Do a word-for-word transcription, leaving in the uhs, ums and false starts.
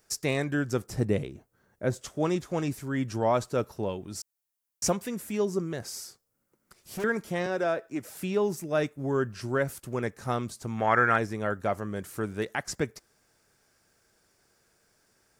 standards of today, as twenty twenty-three draws to a close, something feels amiss. Here in Canada, it feels like we're adrift when it comes to modernizing our government for the expectation